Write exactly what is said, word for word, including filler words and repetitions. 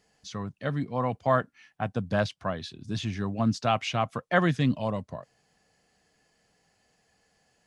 store with every auto part at the best prices. This is your one-stop shop for everything auto parts.